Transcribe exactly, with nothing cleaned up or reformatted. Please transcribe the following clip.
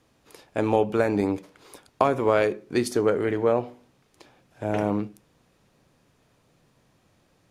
and more blending. Either way, these two work really well. Um,